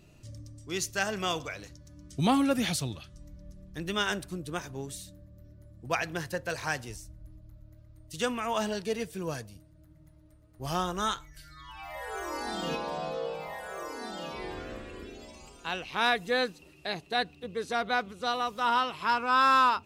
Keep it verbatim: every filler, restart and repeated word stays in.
ويستاهل ما وقع له. وما هو الذي حصل له؟ عندما أنت كنت محبوس وبعد ما اهتد الحاجز تجمعوا أهل القرية في الوادي وهاناك. الحاجز اهتد بسبب زلطها الحراء.